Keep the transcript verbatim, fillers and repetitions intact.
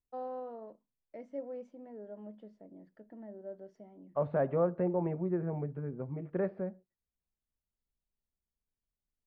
Oh, ese Wii sí me duró muchos años, creo que me duró doce años. O sea, yo tengo mi Wii desde dos mil desde dos mil trece